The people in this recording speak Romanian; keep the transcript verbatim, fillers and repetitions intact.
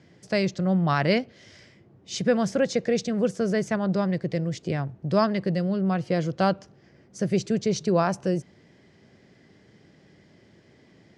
Stai, ești un om mare și pe măsură ce crești în vârstă îți dai seama, Doamne, câte nu știam. Doamne, cât de mult m-ar fi ajutat să fi știut ce știu astăzi.